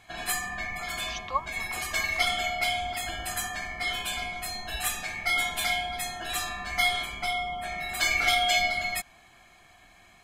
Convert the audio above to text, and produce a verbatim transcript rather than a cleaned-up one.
Что мне посмотреть?